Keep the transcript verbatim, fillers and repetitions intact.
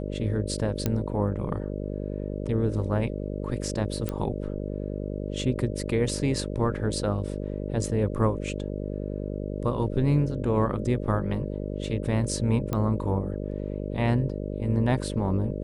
she heard steps in the corridor. They were the light, quick steps of hope. She could scarcely support herself as they approached. But opening the door of the apartment, she advanced to meet Valancourt, and, in the next moment,